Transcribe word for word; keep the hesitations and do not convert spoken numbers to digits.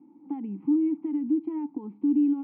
Tarifului este reducerea costurilor